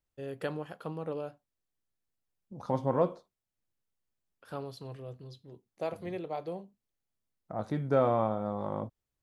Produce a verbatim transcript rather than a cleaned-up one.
آه، كم واحد كم مرة بقى؟ خمس مرات. خمس مرات مظبوط. تعرف مين اللي بعدهم؟ اكيد ده.